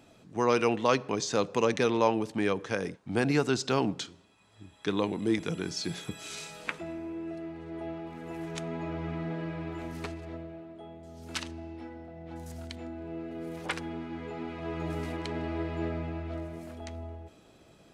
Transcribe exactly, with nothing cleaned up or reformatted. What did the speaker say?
where I don't like myself, but I get along with me okay. Many others don't get along with me, that is.